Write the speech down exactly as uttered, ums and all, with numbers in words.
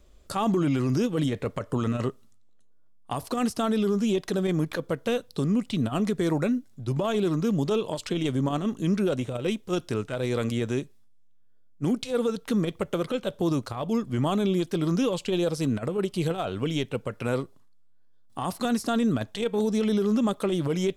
காபூலிலிருந்து வெளியேற்றப்பட்டுள்ளனர். ஆப்கானிஸ்தானிலிருந்து ஏற்கனவே மீட்கப்பட்ட தொன்னூற்றி நான்கு பேருடன் துபாயிலிருந்து முதல் ஆஸ்திரேலிய விமானம் இன்று அதிகாலை பெர்த்தில் தரையிறங்கியது. நூற்றி அறுபதுக்கும் மேற்பட்டவர்கள் தற்போது காபூல் விமான நிலையத்திலிருந்து ஆஸ்திரேலிய அரசின் நடவடிக்கைகளால் வெளியேற்றப்பட்டனர். ஆப்கானிஸ்தானின் மற்ற பகுதிகளிலிருந்து மக்களை வெளியேற்ற